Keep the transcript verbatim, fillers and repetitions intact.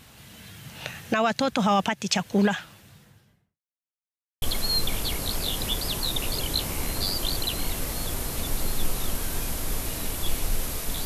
na watoto hawapati chakula.